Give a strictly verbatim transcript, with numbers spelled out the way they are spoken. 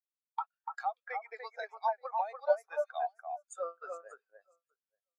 完璧でございます。あ、これマイクロスですか？そうですね。